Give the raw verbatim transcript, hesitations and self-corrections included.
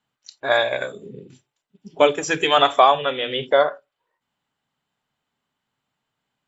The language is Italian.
Eh, qualche settimana fa una mia amica